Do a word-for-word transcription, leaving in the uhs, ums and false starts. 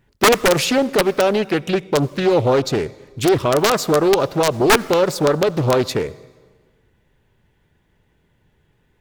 તે પર્શિયન કવિતાની કેટલીક પંક્તિઓ હોય છે જે હળવા સ્વરો અથવા બોલ પર સ્વરબદ્ધ હોય છે.